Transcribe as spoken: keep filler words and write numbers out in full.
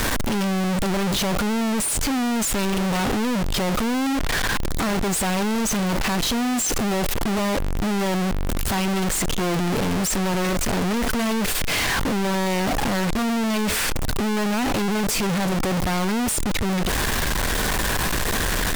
and the word juggling is to me saying that we're juggling our desires and our passions with what we are finding security in. So whether it's our work life or our home life, we are not able to have a good balance between